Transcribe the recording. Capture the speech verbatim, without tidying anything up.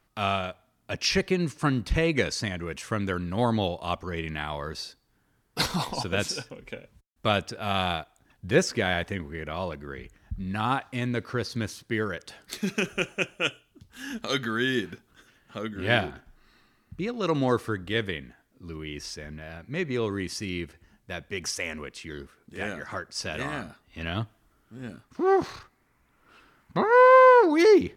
uh, a chicken Frontega sandwich from their normal operating hours. Oh, so that's okay. But uh, this guy, I think we could all agree, not in the Christmas spirit. Agreed. Agreed. Yeah. Be a little more forgiving, Luis, and uh, maybe you'll receive that big sandwich you've got yeah. your heart set yeah. on, you know? Yeah. Woo-wee.